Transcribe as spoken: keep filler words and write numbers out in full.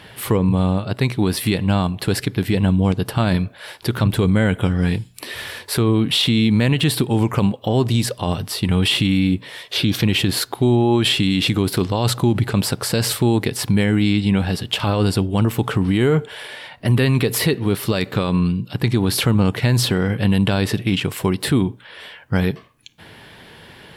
from, uh, I think it was Vietnam, to escape the Vietnam War at the time, to come to America, right? So she manages to overcome all these odds. You know, she she finishes school, she she goes to law school, becomes successful, gets married, you know, has a child, has a wonderful career, and then gets hit with like, um, I think it was terminal cancer, and then dies at the age of forty-two, right?